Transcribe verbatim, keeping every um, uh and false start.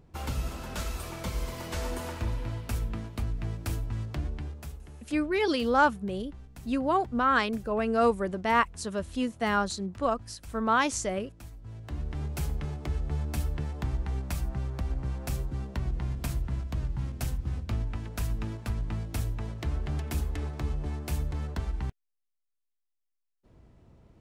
If you really love me, you won't mind going over the backs of a few thousand books for my sake.